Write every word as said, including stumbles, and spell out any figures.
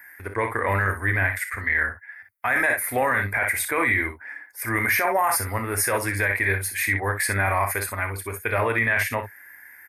the broker owner of RE/MAX Premier. I met Florin Patrascoiu through Michelle Lawson, one of the sales executives. She works in that office when I was with Fidelity National.